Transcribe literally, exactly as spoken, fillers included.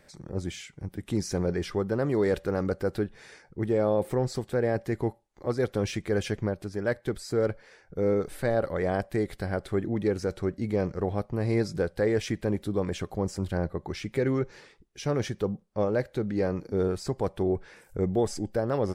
az is hát, egy kínszenvedés volt, de nem jó értelemben, tehát hogy ugye a From Software játékok azért olyan sikeresek, mert azért legtöbbször ö, fair a játék, tehát hogy úgy érzed, hogy igen, rohadt nehéz, de teljesíteni tudom, és a koncentrálnak, akkor sikerül. Sajnos itt a, a legtöbb ilyen ö, szopató ö, boss után nem az